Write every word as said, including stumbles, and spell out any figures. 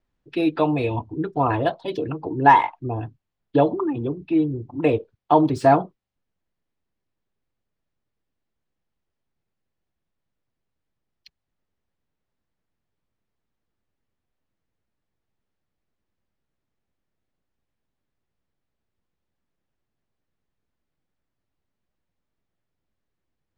Cái con mèo của nước ngoài á, thấy tụi nó cũng lạ mà giống này giống kia nhưng cũng đẹp. Ông thì sao?